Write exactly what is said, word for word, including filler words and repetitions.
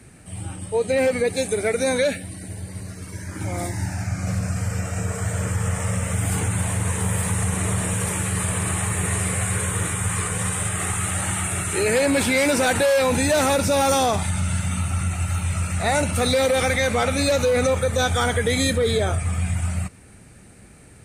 उदे बिच इधर कढ़ देंगे। हाँ यह मशीन साडे आउंदी है हर साल, एन थल्ले रगड़ के बढ़दी है। देख लो कितना कणक डिगी पई आ।